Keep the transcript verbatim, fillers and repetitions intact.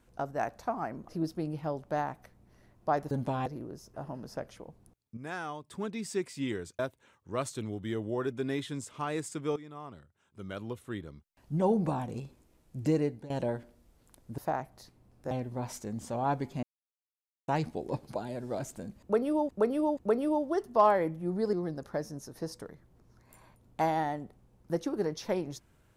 of that time. He was being held back by the fact he was a homosexual. Now, twenty-six years, Rustin will be awarded the nation's highest civilian honor, the Medal of Freedom. Nobody did it better. The fact that Bayard Rustin, so I became a disciple of Bayard Rustin. When you, were, when, you were, when you were with Bayard, you really were in the presence of history, and that you were going to change